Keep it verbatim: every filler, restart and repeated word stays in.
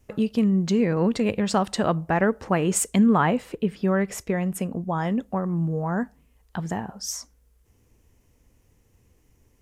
you can do to get yourself to a better place in life if you're experiencing one or more of those.